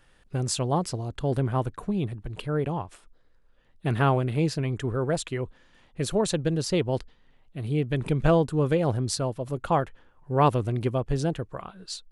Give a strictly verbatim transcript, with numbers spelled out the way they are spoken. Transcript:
Then Sir Launcelot told him how the queen had been carried off, and how, in hastening to her rescue, his horse had been disabled, and he had been compelled to avail himself of the cart rather than give up his enterprise.